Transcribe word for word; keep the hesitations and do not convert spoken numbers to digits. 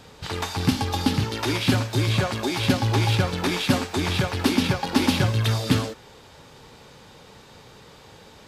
We shall, we shall, we shall, we shall, we shall, we shall, we shall, we shall.